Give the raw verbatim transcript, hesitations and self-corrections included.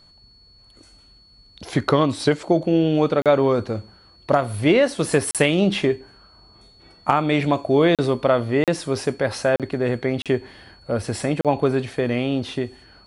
ficando, se você ficou com outra garota, pra ver se você sente a mesma coisa, ou pra ver se você percebe que de repente uh, você sente alguma coisa diferente,